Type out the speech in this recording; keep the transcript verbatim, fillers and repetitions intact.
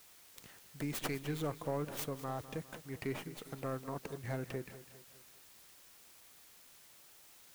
These changes are called somatic mutations and are not inherited.